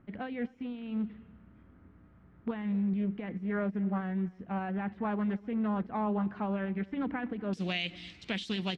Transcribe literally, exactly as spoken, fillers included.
like, oh, you're seeing when you get zeros and ones. Uh, that's why when the signal, it's all one color, your signal practically goes away, especially like